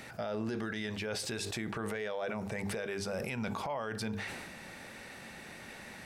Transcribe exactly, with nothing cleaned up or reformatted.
uh, liberty and justice to prevail. I don't think that is uh, in the cards. And